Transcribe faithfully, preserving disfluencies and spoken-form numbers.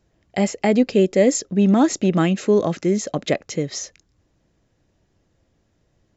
As educators, we must be mindful of these objectives.